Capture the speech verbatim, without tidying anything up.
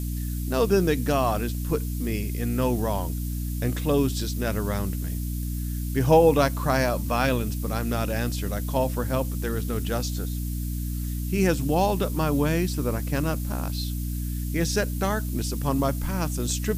Know then that God has put me in no wrong, and closed his net around me. Behold, I cry out violence, but I am not answered. I call for help, but there is no justice. He has walled up my way so that I cannot pass. He has set darkness upon my path and stripped